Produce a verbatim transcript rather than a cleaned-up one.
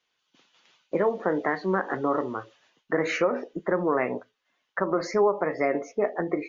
Era un fantasma enorme, greixós i tremolenc, que amb la seua presència entristeixia.